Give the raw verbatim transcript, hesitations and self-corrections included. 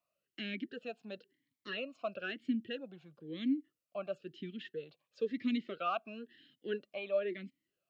äh, gibt es jetzt mit eins von dreizehn Playmobil-Figuren und das wird tierisch wild. So viel kann ich verraten. Und ey Leute, ganz